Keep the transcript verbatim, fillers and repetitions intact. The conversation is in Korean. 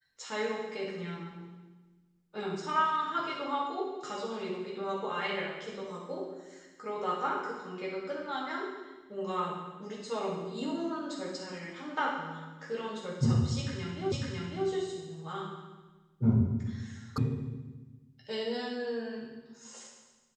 자유롭게 그냥 예 사랑하기도 하고 가정을 이루기도 하고 아이를 낳기도 하고 그러다가 그 관계가 끝나면 뭔가 우리처럼 뭐 이혼 절차를 한다거나 그런 절차 음. 없이 그냥 헤어지 그냥 헤어질 수 있는 거야. 음. 그 애는